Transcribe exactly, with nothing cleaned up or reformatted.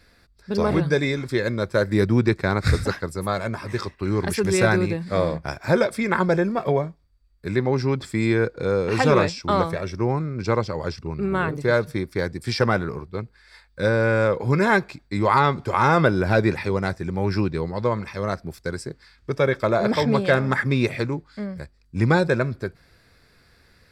والدليل في عنا تاع يدودة كانت تتذكر زمان عنا حديقة طيور مش بساني. آه. هلأ في انعمل المأوى اللي موجود في جرش ولا آه. في عجلون جرش أو عجلون في في في في شمال الأردن. آه هناك يعام تعامل هذه الحيوانات اللي موجودة ومعظمها من الحيوانات مفترسة بطريقة لائقة ومكان محمية حلو. م. لماذا لم تت